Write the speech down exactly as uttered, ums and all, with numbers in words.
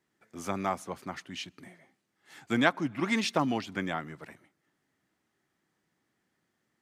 за нас в нашето ежедневие. За някои други неща може да нямаме време.